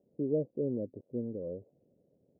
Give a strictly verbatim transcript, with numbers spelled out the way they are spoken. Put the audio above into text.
She rushed in at the swing door.